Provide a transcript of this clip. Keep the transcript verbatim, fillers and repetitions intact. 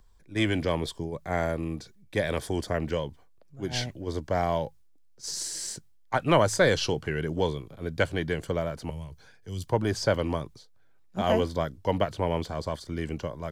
leaving drama school and getting a full-time job, right. which was about, I, no, I say a short period. It wasn't. And it definitely didn't feel like that to my mum. It was probably seven months. Okay. I was like, gone back to my mum's house after leaving, like